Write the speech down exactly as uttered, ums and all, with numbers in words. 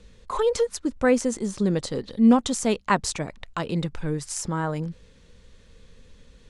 Acquaintance with braces is limited, not to say abstract, I interposed, smiling.